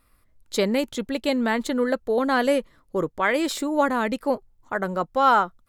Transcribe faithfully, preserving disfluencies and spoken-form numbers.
Chennai Triplicane mansion உள்ள போனாலே ஒரு பழைய ஷூ வாட அடிக்கும், அடங்கப்பா.